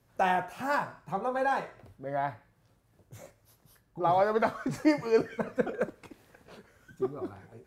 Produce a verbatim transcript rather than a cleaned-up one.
แต่ถ้าทำแล้วไม่ได้เป็นไงเราจะไปทำอาชีพอื่นจริงเหรอ